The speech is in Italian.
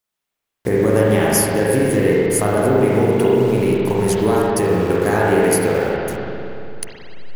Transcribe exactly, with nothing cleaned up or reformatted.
Per guadagnarsi da vivere fa lavori molto umili come sguattero in locali e ristoranti.